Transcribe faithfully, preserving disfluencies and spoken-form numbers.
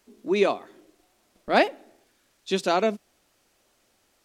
we are, right? Just out of